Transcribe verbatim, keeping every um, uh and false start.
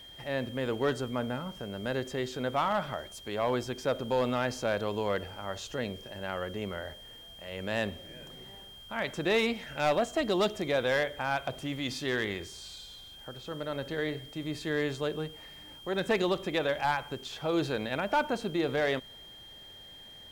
And may the words of my mouth and the meditation of our hearts be always acceptable in thy sight, O Lord, our strength and our Redeemer. Amen. Amen. All right, today, uh, let's take a look together at a T V series. Heard a sermon on a T V series lately? We're going to take a look together at The Chosen. And I thought this would be a very